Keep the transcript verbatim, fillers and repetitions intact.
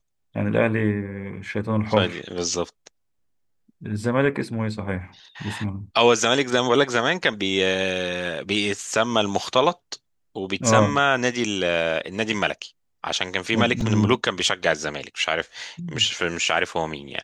يعني الأهلي الشيطان فدي الحر. بالظبط. الزمالك اسمه إيه صحيح؟ اسمه هو الزمالك زي ما بقول لك زمان كان بي بيتسمى المختلط، آه. وبيتسمى نادي ال- النادي الملكي، عشان كان في ملك من الملوك كان بيشجع الزمالك، مش عارف، مش مش عارف هو مين